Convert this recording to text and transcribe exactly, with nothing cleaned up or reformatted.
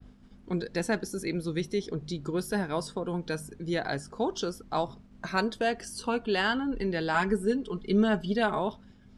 Und deshalb ist es eben so wichtig und die größte Herausforderung, dass wir als Coaches auch Handwerkszeug lernen, in der Lage sind und immer wieder auch